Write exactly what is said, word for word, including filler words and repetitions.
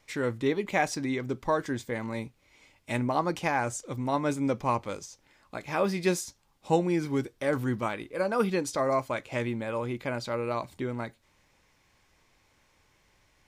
of David Cassidy of the Partridge Family and Mama Cass of Mamas and the Papas. Like, how is he just homies with everybody? And I know he didn't start off like heavy metal. He kind of started off doing like